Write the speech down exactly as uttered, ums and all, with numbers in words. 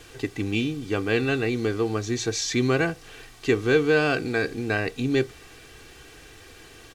και τιμή για μένα να είμαι εδώ μαζί σας σήμερα και βέβαια να, να είμαι